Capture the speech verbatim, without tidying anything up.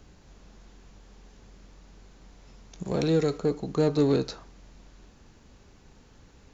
валера как угадывает